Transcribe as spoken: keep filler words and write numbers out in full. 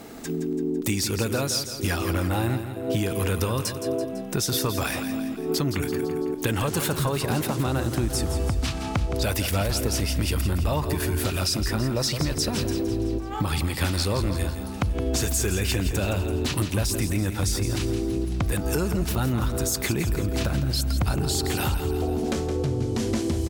Dies oder das, ja oder nein, hier oder dort, das ist vorbei. Zum Glück. Denn heute vertraue ich einfach meiner Intuition. Seit ich weiß, dass ich mich auf mein Bauchgefühl verlassen kann, lasse ich mir Zeit. Mache ich mir keine Sorgen mehr. Sitze lächelnd da und lass die Dinge passieren. Denn irgendwann macht es Klick und dann ist alles klar.